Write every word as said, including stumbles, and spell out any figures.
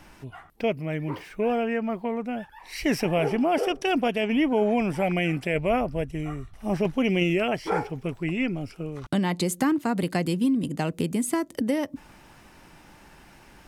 Tot mai mulțișor avem acolo, dar ce să facem? Așteptăm, poate a venit unul să mai întreba, poate am să punem în Iași, am să păcuim, am să... În acest an, fabrica de vin Migdal Pe din sat de